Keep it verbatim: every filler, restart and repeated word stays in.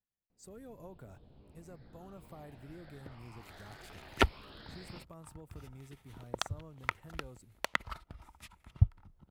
Soyo Oka is a bona fide video game music rock star. She's responsible for the music behind some of Nintendo's